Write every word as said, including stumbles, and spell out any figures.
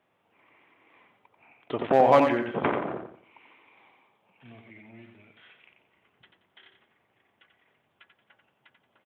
to four hundred. I don't know if you can read that.